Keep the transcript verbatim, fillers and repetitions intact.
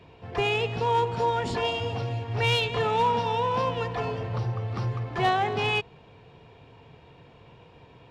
देखो खुशी में झूमती जाने